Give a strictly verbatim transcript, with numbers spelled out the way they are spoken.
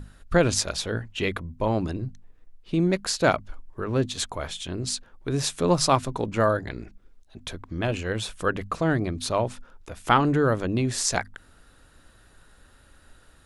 predecessor, Jacob Bowman, he mixed up religious questions with his philosophical jargon and took measures for declaring himself the founder of a new sect.